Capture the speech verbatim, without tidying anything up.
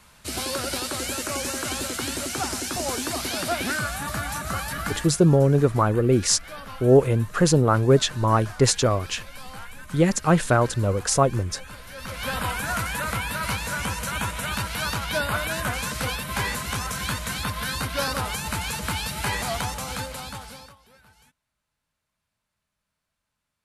It was the morning of my release, or in prison language, my discharge. Yet I felt no excitement.